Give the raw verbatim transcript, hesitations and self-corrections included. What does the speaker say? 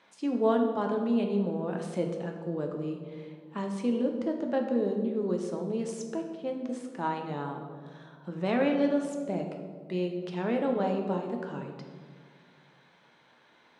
"You won't bother me any more," said Uncle Wiggily, as he looked at the baboon, who was only a speck in the sky now, a very little speck being carried away by the kite.